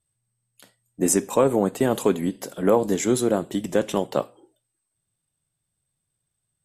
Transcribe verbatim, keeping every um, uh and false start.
Des épreuves ont été introduites lors des Jeux olympiques d'Atlanta.